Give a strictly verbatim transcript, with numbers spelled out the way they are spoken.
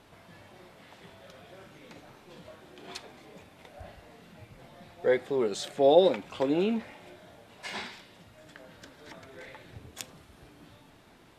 Brake fluid is full and clean.